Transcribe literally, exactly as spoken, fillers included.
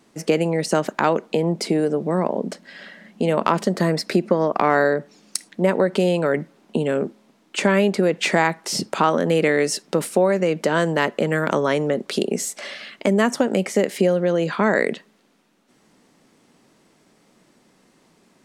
is getting yourself out into the world. You know, oftentimes people are networking or, you know, trying to attract pollinators before they've done that inner alignment piece. And that's what makes it feel really hard.